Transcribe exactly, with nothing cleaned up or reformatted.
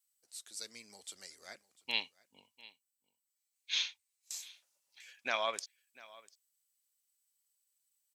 because they mean more to me, right? Mm. Mm-hmm. No, I was. No, I was.